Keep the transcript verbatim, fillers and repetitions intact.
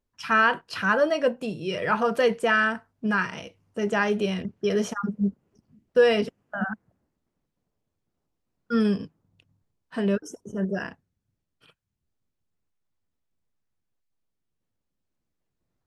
茶茶的那个底，然后再加奶，再加一点别的香精。对，嗯，很流行现在。